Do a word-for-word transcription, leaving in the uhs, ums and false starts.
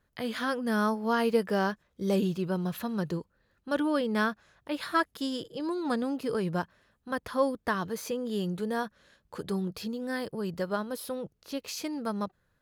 ꯑꯩꯍꯥꯛꯅ ꯋꯥꯏꯔꯒ ꯂꯩꯔꯤꯕ ꯃꯐꯝ ꯑꯗꯨ ꯃꯔꯨꯑꯣꯏꯅ ꯑꯩꯍꯥꯛꯀꯤ ꯏꯃꯨꯡ ꯃꯅꯨꯡꯒꯤ ꯑꯣꯏꯕ ꯃꯊꯧ ꯇꯥꯕꯁꯤꯡ ꯌꯦꯡꯗꯨꯅ ꯈꯨꯗꯣꯡꯊꯤꯅꯤꯡꯉꯥꯏ ꯑꯣꯏꯗꯕ ꯑꯃꯁꯨꯡ ꯆꯦꯛꯁꯤꯟꯕ